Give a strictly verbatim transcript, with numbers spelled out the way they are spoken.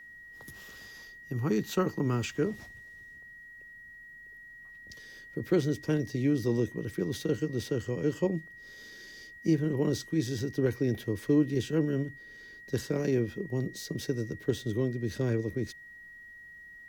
Im Hayit Tzarech L'Mashka, if a person is planning to use the liquid, even if one squeezes it directly into a food, yesh omrim techayev. One some say that the person is going to be chayev, like we